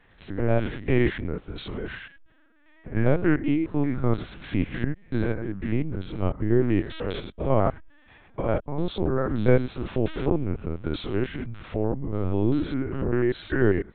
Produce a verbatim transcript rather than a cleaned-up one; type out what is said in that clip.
the gratification of this wish. Another equally positive feature is that a dream does not merely express a thought, but also represents the fulfillment of this wish in the form of a hallucinatory experience.